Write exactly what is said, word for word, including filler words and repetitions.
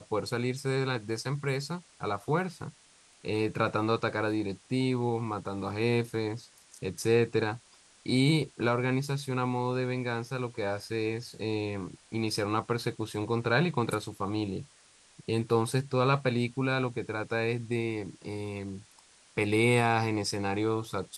poder salirse de, la, de esa empresa a la fuerza, eh, tratando de atacar a directivos, matando a jefes, etcétera. Y la organización a modo de venganza lo que hace es eh, iniciar una persecución contra él y contra su familia. Entonces toda la película lo que trata es de eh, peleas en escenarios